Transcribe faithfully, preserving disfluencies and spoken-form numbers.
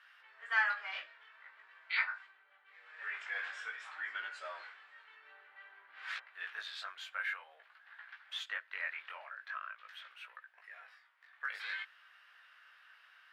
Is that okay? Yeah. Great guy just said he's three minutes out. This is some special stepdaddy-daughter time of some sort. Yes. Pretty safe.